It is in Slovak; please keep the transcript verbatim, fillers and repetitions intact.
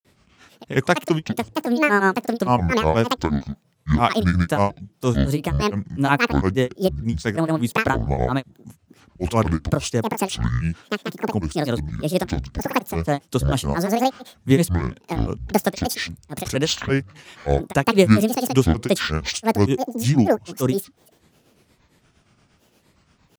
Je tak to vnímám, tak to vnímám. A i ta, to říkáme na akordě jedný sekundový zpráv. Máme prostě potřebují komplexní rozumí. Ještě to poslouchačce, to jsme naši názory, věřili jsme dostatečně předešli, tak věřili jsme dostatečně dílu stories.